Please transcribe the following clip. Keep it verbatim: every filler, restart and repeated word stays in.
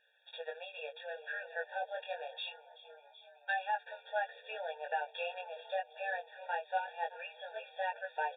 to the media to improve her public image. I have complex feeling about gaining a step-parent whom I thought had recently sacrificed